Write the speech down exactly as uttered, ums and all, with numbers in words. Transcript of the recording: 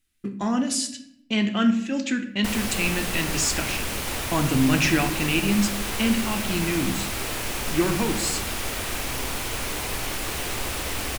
honest and unfiltered entertainment and discussion on the Montreal Canadiens and hockey news. Your hosts,